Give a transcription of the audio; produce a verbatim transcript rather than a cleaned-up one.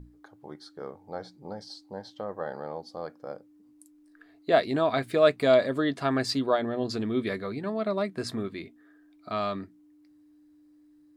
a couple weeks ago. Nice, nice, nice job, Ryan Reynolds. I like that. Yeah, you know, I feel like uh, every time I see Ryan Reynolds in a movie, I go, you know what? I like this movie. Um,